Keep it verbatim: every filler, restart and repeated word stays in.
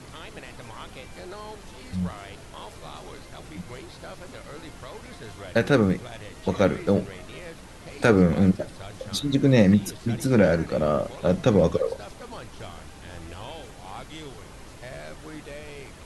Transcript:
I've been at the market. You know, she's right. All flowers help you bring stuff into early produce is ready. 多分わかる。多分、うん、新宿ね、みっつ、みっつぐらいあるから、多分わかるわ。